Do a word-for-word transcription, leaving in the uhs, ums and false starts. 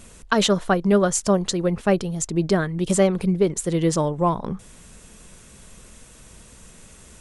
I shall fight no less staunchly when fighting has to be done, because I am convinced that it is all wrong.